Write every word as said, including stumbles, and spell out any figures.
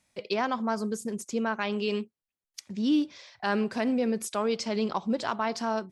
eher nochmal so ein bisschen ins Thema reingehen. Wie ähm, können wir mit Storytelling auch Mitarbeiter